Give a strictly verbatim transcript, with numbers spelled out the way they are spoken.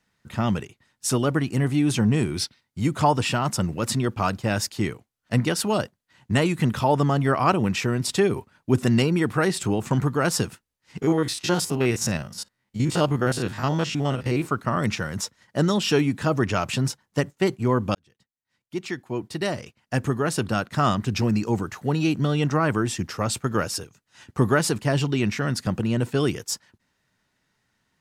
Comedy, celebrity interviews, or news, you call the shots on what's in your podcast queue. And guess what? Now you can call them on your auto insurance too, with the Name Your Price tool from Progressive. It works just the way it sounds. You tell Progressive how much you want to pay for car insurance, and they'll show you coverage options that fit your budget. Get your quote today at Progressive dot com to join the over twenty-eight million drivers who trust Progressive. Progressive Casualty Insurance Company and Affiliates.